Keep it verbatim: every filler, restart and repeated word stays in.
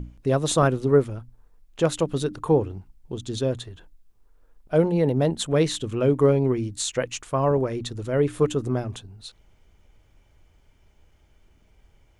The other side of the river, just opposite the cordon, was deserted. Only an immense waste of low-growing reeds stretched far away to the very foot of the mountains.